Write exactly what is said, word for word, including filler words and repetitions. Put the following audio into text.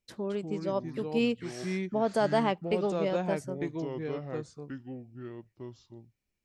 छोड़ी थी छोड़ी जॉब थी जॉब क्योंकि क्योंकि बहुत ज्यादा हेक्टिक बहुत हो गया ज्यादा था सब। हेक्टिक हो बहुत गया ज्यादा था सब। हेक्टिक हो गया था सब।